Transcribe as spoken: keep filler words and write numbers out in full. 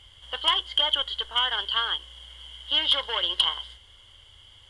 The flight's scheduled to depart on time. Here's your boarding pass.